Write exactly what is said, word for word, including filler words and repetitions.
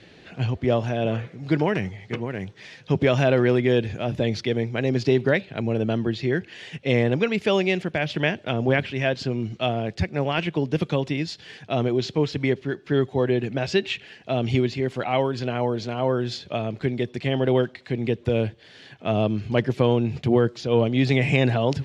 I hope y'all had a good morning. Good morning. Hope y'all had a really good uh, Thanksgiving. My name is Dave Gray. I'm one of the members here, and I'm going to be filling in for Pastor Matt. Um, we actually had some uh, technological difficulties. Um, it was supposed to be a pre- pre-recorded message. Um, he was here for hours and hours and hours. Um, couldn't get the camera to work. Couldn't get the um, microphone to work. So I'm using a handheld,